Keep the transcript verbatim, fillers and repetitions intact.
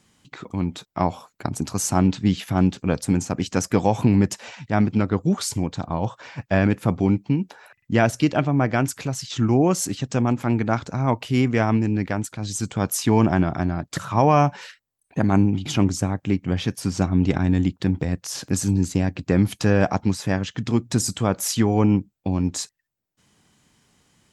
und auch ganz interessant, wie ich fand, oder zumindest habe ich das gerochen mit, ja, mit einer Geruchsnote auch äh, mit verbunden. Ja, es geht einfach mal ganz klassisch los. Ich hätte am Anfang gedacht, ah, okay, wir haben eine ganz klassische Situation einer, einer Trauer. Der Mann, wie schon gesagt, legt Wäsche zusammen, die eine liegt im Bett. Es ist eine sehr gedämpfte, atmosphärisch gedrückte Situation und